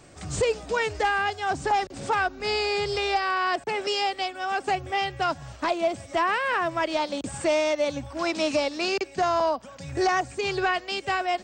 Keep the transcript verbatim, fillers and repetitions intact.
cincuenta años en familia. Se viene nuevo segmento. Ahí está María Lisset, el Cuy Miguelito, la Silvanita Benítez.